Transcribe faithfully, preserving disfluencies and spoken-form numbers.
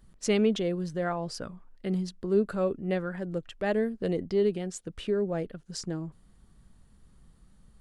Sammy Jay was there also, and his blue coat never had looked better than it did against the pure white of the snow.